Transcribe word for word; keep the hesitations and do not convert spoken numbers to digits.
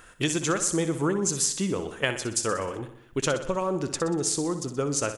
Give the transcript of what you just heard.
"It is a dress made of rings of steel," answered Sir Owain, "which I have put on to turn the swords of those I